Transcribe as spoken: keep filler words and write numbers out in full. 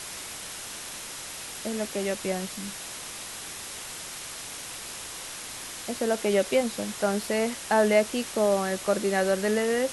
Es lo que yo pienso. Eso es lo que yo pienso. Entonces hablé aquí con el coordinador del E D